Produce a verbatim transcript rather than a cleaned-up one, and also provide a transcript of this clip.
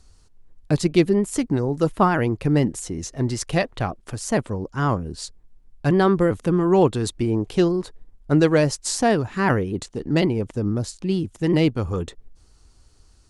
At a given signal, the firing commences and is kept up for several hours, a number of the marauders being killed and the rest so harried that many of them must leave the neighbourhood.